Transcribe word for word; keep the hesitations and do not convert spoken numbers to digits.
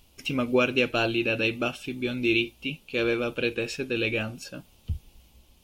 L'ultima guardia pallida dai baffi biondi ritti, che aveva pretese ed eleganza.